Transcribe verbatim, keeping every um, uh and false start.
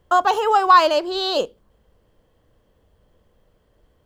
เออไปให้ไวๆเลยพี่